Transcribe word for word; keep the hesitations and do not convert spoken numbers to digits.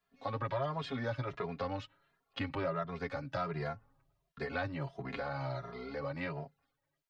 Cuando preparábamos el viaje nos preguntamos quién puede hablarnos de Cantabria, del año jubilar lebaniego,